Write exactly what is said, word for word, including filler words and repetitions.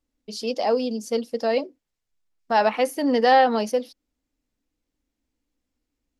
appreciate قوي السيلف تايم. فبحس ان ده my self